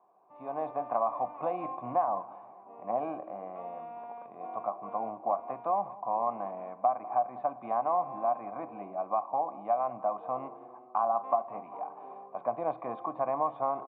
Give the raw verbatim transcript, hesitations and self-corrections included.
Del trabajo Play It Now. En él eh, toca junto a un cuarteto con eh, Barry Harris al piano, Larry Ridley al bajo y Alan Dawson a la batería. Las canciones que escucharemos son